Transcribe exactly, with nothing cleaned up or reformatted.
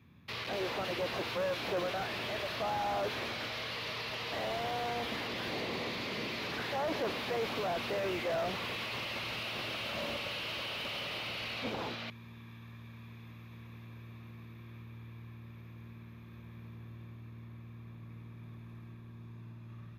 I just want to get the trim so we're not in the clouds. And there's a space left, there you go.